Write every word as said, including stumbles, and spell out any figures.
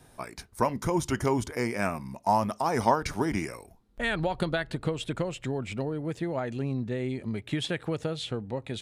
From Coast to Coast A M on iHeartRadio. And welcome back to Coast to Coast. George Noory with you. Eileen Day McCusick with us. Her book is